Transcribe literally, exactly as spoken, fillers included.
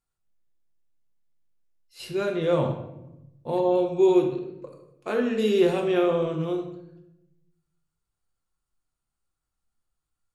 시간이요. 어, 뭐, 빨리 하면은